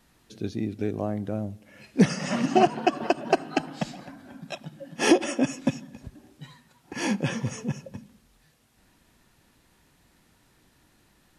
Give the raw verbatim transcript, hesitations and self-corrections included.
just as easily lying down.